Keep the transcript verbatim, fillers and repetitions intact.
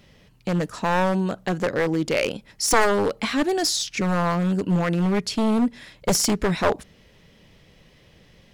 in the calm of the early day. So having a strong morning routine is super helpful.